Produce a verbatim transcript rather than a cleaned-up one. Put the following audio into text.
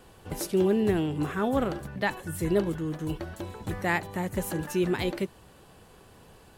a cikin wannan muhawarar da Zainabu Dodo ita ta kasance ma'aikata